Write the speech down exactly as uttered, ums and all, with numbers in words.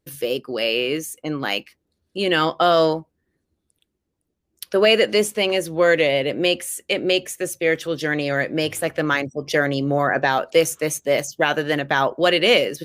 vague ways in like, you know, oh, the way that this thing is worded, it makes it makes the spiritual journey or it makes like the mindful journey more about this, this, this, rather than about what it is,